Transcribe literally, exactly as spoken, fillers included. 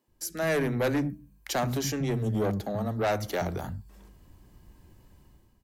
اسم نیاریم ولی چند تاشون یه میلیارد تومان هم رد کردن.